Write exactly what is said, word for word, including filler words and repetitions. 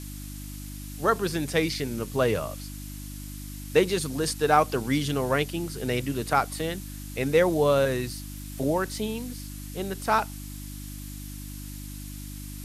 representation in the playoffs. They just listed out the regional rankings and they do the top ten, and there was four teams in the top